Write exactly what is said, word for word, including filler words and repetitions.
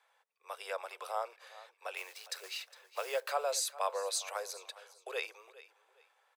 Maria Malibran, Marlene Dietrich, Maria Callas, Barbara Streisand oder eben